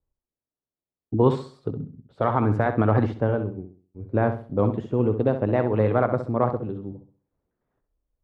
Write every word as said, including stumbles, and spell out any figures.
بص، بصراحة من ساعة ما الواحد اشتغل واتلهى في دوامة الشغل وكده، فاللعب قليل، بلعب بس مرة واحدة في الأسبوع.